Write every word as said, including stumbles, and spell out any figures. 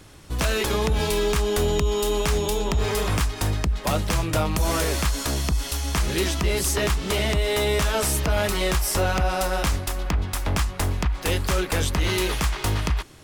Пойду потом домой, лишь десять дней останется. Ты только жди.